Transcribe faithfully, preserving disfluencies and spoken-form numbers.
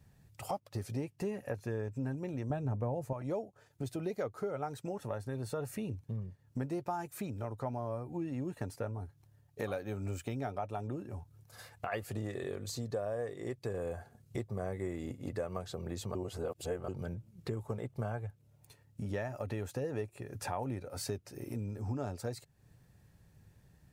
Drop det, for det er ikke det, at øh, den almindelige mand har behov for. Jo, hvis du ligger og kører langs motorvejsnettet, så er det fint. Mm. Men det er bare ikke fint, når du kommer ud i udkants Danmark. Eller du skal ikke engang ret langt ud, jo. Nej, fordi jeg vil sige, der er et, øh, et mærke i, i Danmark, som ligesom du har sagt, men det er jo kun et mærke. Ja, og det er jo stadigvæk tarveligt at sætte en et hundrede og halvtreds